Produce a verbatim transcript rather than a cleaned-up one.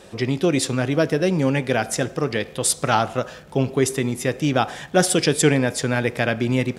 I genitori sono arrivati ad Agnone grazie al progetto S P R A R. Con questa iniziativa l'Associazione Nazionale Carabinieri